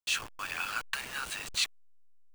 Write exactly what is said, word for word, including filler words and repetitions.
商売上がったりだぜ。